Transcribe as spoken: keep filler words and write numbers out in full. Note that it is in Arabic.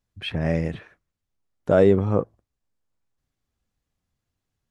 مش عارف. طيب هو